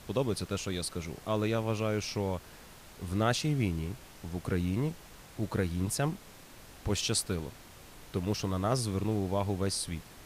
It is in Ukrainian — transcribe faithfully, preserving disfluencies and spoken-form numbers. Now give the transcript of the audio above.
подобається те, що я скажу. Але я вважаю, що в нашій війні, в Україні, українцям пощастило. Тому що на нас звернув увагу весь світ.